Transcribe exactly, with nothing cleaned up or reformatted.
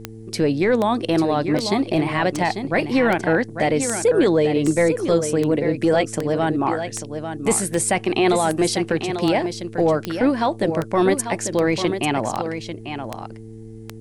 to a year-long analog year mission in a habitat mission right here on Earth that is simulating is very closely what it would be like to live on Mars. This is the second analog mission for TUPEA, or Crew Health and Performance Exploration Analog.